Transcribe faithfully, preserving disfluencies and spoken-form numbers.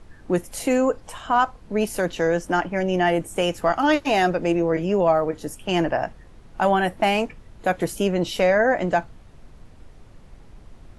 with two top researchers, not here in the United States where I am, but maybe where you are, which is Canada. I want to thank Doctor Stephen Scherer and Doctor